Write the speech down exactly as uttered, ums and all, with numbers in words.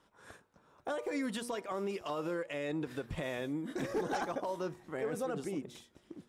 I like how you were just like on the other end of the pen, like all the. It was on a beach. Like...